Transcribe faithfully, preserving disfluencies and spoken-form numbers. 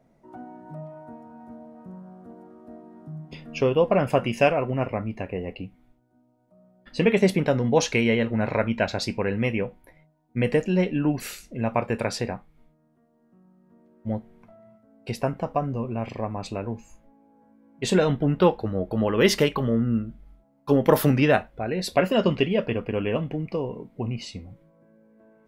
Sobre todo para enfatizar alguna ramita que hay aquí. Siempre que estáis pintando un bosque y hay algunas ramitas así por el medio, metedle luz en la parte trasera. Como que están tapando las ramas la luz. Eso le da un punto, como, como lo veis, que hay como un... como profundidad, ¿vale? Parece una tontería, pero, pero le da un punto buenísimo.